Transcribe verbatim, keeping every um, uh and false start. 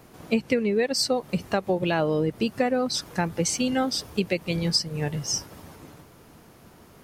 Este universo está poblado de pícaros, campesinos y pequeños señores.